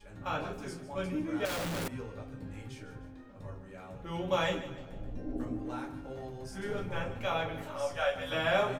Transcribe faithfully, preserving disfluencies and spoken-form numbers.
อ่านหนังสือวันนี้ทุกอย่าง reveal about the nature of our reality รู้ไหม from black holes เรื่องนั้นกลายเป็นข่าวใหญ่ไปแล้ว